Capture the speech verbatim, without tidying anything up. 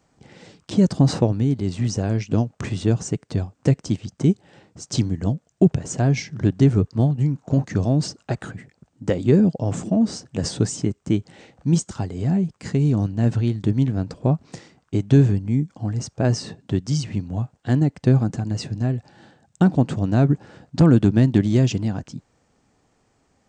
qui a transformé les usages dans plusieurs secteurs d'activité, stimulant au passage le développement d'une concurrence accrue. D'ailleurs, en France, la société Mistral A I, créée en avril deux mille vingt-trois, est devenue, en l'espace de dix-huit mois, un acteur international incontournable dans le domaine de l'I A générative.